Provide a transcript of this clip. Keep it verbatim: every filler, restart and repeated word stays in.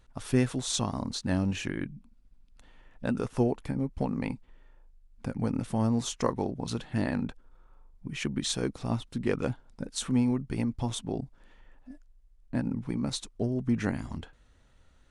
A fearful silence now ensued, and the thought came upon me that when the final struggle was at hand, we should be so clasped together that swimming would be impossible, and we must all be drowned.